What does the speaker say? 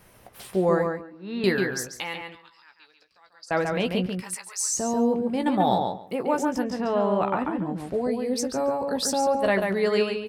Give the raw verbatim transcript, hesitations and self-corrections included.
for years and I was making because it was so minimal. It wasn't until, I don't know, four years ago or so that I really